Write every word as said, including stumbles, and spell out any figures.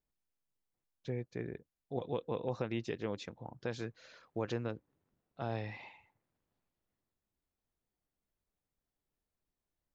对对对，我我我我很理解这种情况，但是我真的，哎，